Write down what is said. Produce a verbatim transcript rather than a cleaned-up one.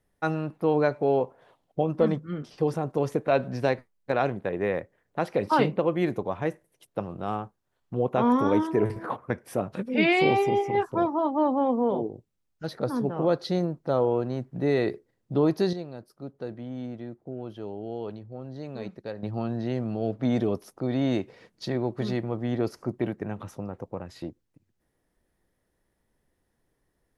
産党がこう、本当にうんうん。共産党をしてた時代からあるみたいで、確かにはい。チンタオビールとか入ってきたもんな。毛沢東が生きてるあ頃にさ。あ、へそうそうそうえ、ほうそう。ほうほうほうほう。そう確かそこはなんだ。チンタオにで、ドイツ人が作ったビール工場を日本人が行ってうん、から日本人もビールを作り、中国うん。人もビールを作ってるってなんかそんなとこらしい。